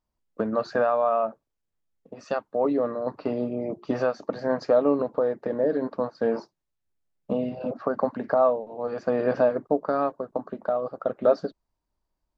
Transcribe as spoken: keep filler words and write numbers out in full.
pues no se daba ese apoyo, ¿no? Que quizás presencial uno puede tener, entonces eh, fue complicado, esa, esa época fue complicado sacar clases.